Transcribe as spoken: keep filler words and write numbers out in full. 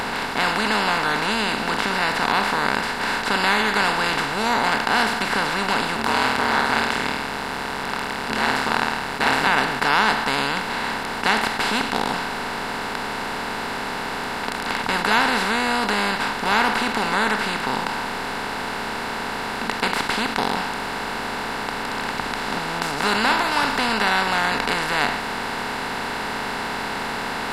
and we no longer need what you had to offer us. So now you're going to wage war on us because we want you gone from our country. That's why. That's not a God thing. That's people. If God is real, then why do people murder people? It's people. The number one thing that I learned is that